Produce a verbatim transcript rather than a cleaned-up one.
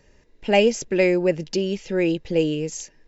Place blue with D three, please.